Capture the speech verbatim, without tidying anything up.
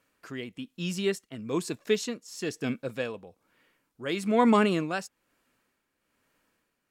Create the easiest and most efficient system available. Raise more money in less